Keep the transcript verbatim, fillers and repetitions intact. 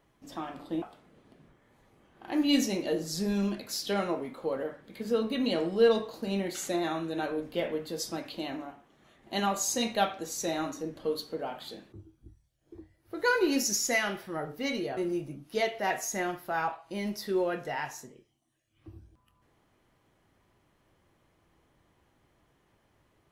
time cleanup. I'm using a Zoom external recorder because it'll give me a little cleaner sound than I would get with just my camera, and I'll sync up the sounds in post-production. If we're going to use the sound from our video, we need to get that sound file into Audacity.